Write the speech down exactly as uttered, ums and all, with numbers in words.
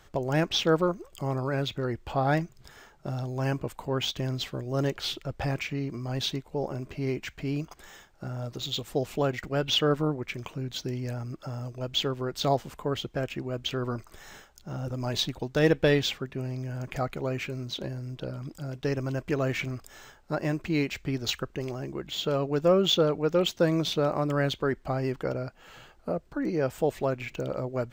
a LAMP server on a Raspberry Pi. Uh, LAMP, of course, stands for Linux, Apache, MySQL, and P H P. Uh, this is a full-fledged web server, which includes the um, uh, web server itself, of course, Apache Web Server, uh, the MySQL database for doing uh, calculations and um, uh, data manipulation, uh, and P H P, the scripting language. So with those uh, with those things uh, on the Raspberry Pi, you've got a, a pretty uh, full-fledged uh, web